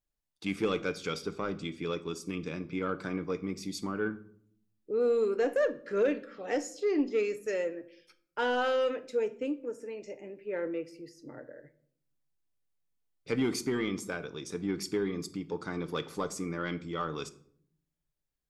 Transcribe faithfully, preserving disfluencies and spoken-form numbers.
Do you feel like that's justified? Do you feel like listening to N P R kind of like makes you smarter? Ooh, that's a good question, Jason. Um, do I think listening to N P R makes you smarter? Have you experienced that at least? Have you experienced people kind of like flexing their N P R list?